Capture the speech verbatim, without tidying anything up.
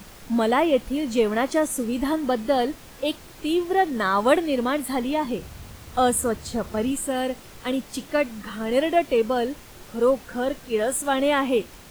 मला येथील जेवणाच्या सुविधांबद्दल एक तीव्र नावड निर्माण झाली आहे. अस्वच्छ परिसर आणि चिकट घाणेरडं टेबल खरोखर किळसवाणे आहेत.